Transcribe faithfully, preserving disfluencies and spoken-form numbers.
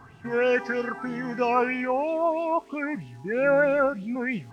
Ветер, ты даешь бедный